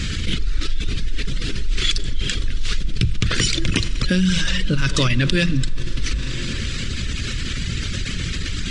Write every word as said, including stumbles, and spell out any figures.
เออลาก่อยนะเพื่อน